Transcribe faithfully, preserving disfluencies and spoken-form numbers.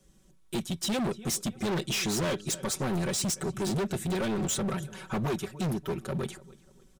Эти темы постепенно исчезают из послания российского президента Федеральному собранию. Об этих и не только об этих.